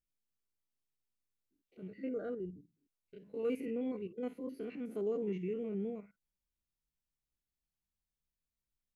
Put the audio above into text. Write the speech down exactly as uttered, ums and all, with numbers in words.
طب حلو قوي. كويس ان هم بيدونا فرصه ان احنا نصوره، مش بيقولوا ممنوع.